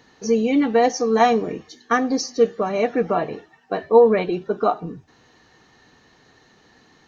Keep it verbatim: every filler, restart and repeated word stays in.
is a universal language understood by everybody, but already forgotten.